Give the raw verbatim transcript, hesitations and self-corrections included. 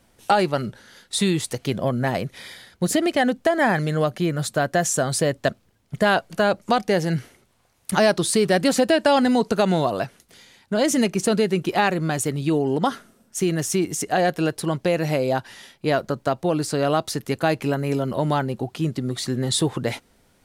aivan syystäkin on näin. Mutta se, mikä nyt tänään minua kiinnostaa tässä on se, että tämä, tämä Vartiaisen ajatus siitä, että jos ei töitä ole, niin muuttakaa muualle. No ensinnäkin se on tietenkin äärimmäisen julma. Siinä si- si- ajatella, että sulla on perhe ja, ja tota, puoliso ja lapset ja kaikilla niillä on oma niin kuin kiintymyksellinen suhde